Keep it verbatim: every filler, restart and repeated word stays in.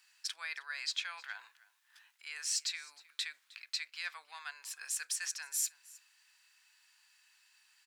The way to raise children is to to to give a woman subsistence